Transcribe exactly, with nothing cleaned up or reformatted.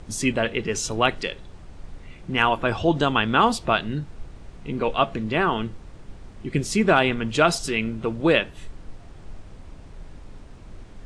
see that it is selected. Now if I hold down my mouse button and go up and down, you can see that I am adjusting the width